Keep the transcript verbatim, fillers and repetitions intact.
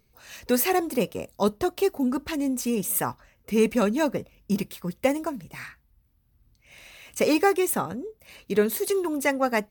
또 사람들에게 어떻게 공급하는지에 있어 대변혁을 일으키고 있다는 겁니다. 자, 일각에선 이런 수직농장과 같은